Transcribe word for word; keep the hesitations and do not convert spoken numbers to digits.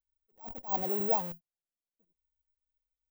ราชการมาหรือยัง